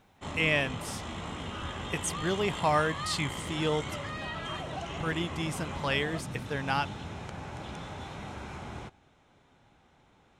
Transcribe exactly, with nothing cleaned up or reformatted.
and it's really hard to field pretty decent players if they're not